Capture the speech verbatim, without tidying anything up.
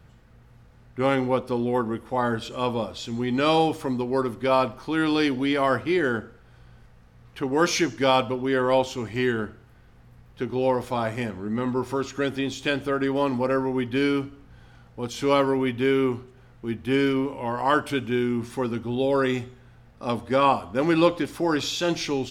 doing what the Lord requires of us. And we know from the Word of God clearly we are here to worship God, but we are also here to glorify Him. Remember First Corinthians ten thirty-one, whatever we do, whatsoever we do, we do or are to do for the glory of God. Then we looked at four essentials